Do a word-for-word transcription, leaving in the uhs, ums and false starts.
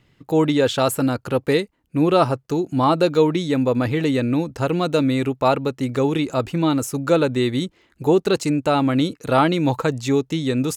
ಕೋಡಿಯ ಶಾಸನ ಕೃಪೆ, ನೂರ ಹತ್ತು ಮಾದಗೌಡಿ ಎಂಬ ಮಹಿಳೆಯನ್ನು ಧರ್ಮದ ಮೇರು ಪಾರ್ಬತಿ ಗೌರಿ ಅಭಿಮಾನ ಸುಗ್ಗಲದೇವಿ ಗೋತ್ರಚಿಂತಾಮಣಿ ರಾಣಿ ಮೊಖಜ್ಯೋತಿ ಎಂದು